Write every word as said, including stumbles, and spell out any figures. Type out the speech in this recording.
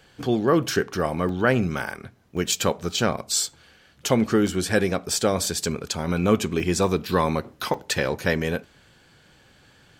road trip drama Rain Man, which topped the charts. Tom Cruise was heading up the star system at the time, and notably his other drama Cocktail came in at